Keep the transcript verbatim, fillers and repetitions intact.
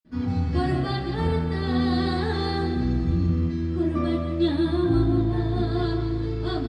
Korban harta, korban nyawa.